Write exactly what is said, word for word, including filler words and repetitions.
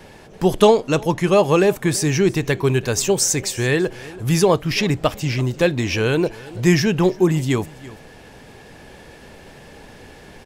Pourtant, la procureure relève que ces jeux étaient à connotation sexuelle, visant à toucher les parties génitales des jeunes, des jeux dont Olivier Hoffmann